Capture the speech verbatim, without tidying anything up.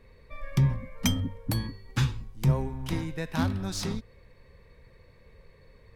陽気で楽しい